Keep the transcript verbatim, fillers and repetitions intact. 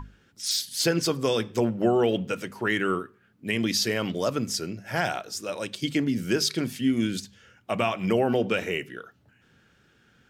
sense of the like the world that the creator, namely Sam Levinson, has. That like he can be this confused about normal behavior.